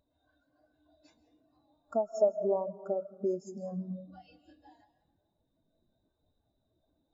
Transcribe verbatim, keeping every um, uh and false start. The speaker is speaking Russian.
Касабланка песня.